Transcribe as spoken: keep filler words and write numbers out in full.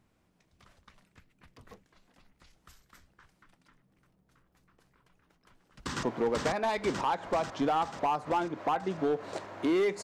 सूत्रों का कहना है कि भाजपा चिराग पासवान की पार्टी को एक